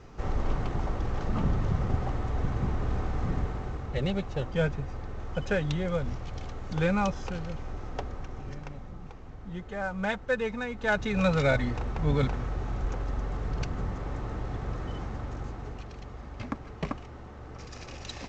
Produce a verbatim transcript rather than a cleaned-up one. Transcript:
है नहीं पिक्चर? क्या चीज़? अच्छा ये वाली लेना उससे। जो ये क्या मैप पे देखना, ये क्या चीज़ नज़र आ रही है गूगल पे?